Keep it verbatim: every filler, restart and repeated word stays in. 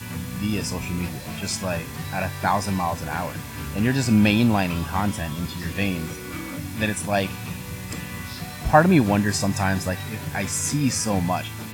via social media, just like at a thousand miles an hour. And you're just mainlining content into your veins. That it's like, part of me wonders sometimes, like, if I see so much,